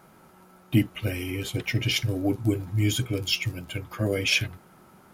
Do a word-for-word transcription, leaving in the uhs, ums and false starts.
Diplay is a traditional woodwind musical instrument in Croatian.